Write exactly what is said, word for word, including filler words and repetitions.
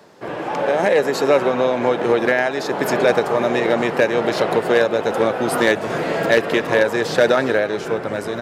A helyezés az azt gondolom, hogy, hogy reális, egy picit lehetett volna még a méter jobb, és akkor följebb lehetett volna kúszni egy, egy-két helyezéssel, de annyira erős volt a mezőny.